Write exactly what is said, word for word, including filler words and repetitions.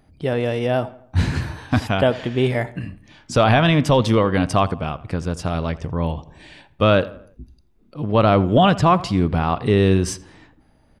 Yo, yo, yo. Stoked to be here. So I haven't even told you what we're going to talk about because that's how I like to roll. But what I want to talk to you about is